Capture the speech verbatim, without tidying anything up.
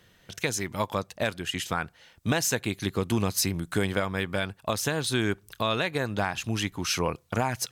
Kezébe akadt Erdős István Messze kéklik a Duna című könyve, amelyben a szerző a legendás muzsikusról, Rácz